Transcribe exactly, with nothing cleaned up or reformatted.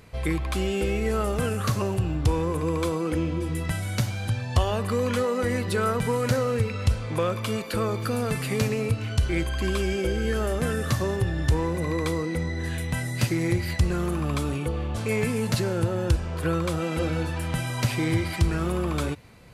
এতিয়াৰ সম্বল আগলৈ যাবলৈ বাকি থকাখিনি এতিয়াৰ সম্বল শেষ নাই এই যাত্ৰা শেষ নাই।